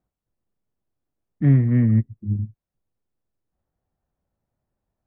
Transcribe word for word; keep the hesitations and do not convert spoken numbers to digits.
うんうんうんうん。